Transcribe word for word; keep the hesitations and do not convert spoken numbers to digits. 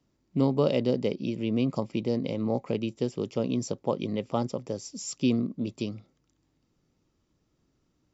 Noble added that it remained confident and more creditors will join in support in advance of the scheme meeting